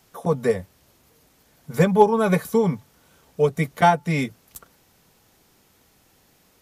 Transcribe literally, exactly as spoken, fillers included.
δέχονται. Δεν μπορούν να δεχθούν ότι κάτι